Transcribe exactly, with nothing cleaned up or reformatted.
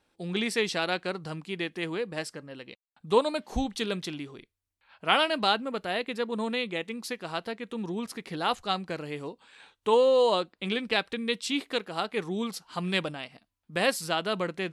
उंगली से इशारा कर धमकी देते हुए बहस करने लगे। दोनों में खूब चिल्लम चिल्ली हुई। राणा ने बाद में बताया कि जब उन्होंने गैटिंग से कहा था कि तुम रूल्स के खिलाफ काम कर रहे हो, तो इंग्लैंड कैप्टन ने चीख कर कहा कि रूल्स हमने बनाए हैं। बहस ज्यादा बढ़ते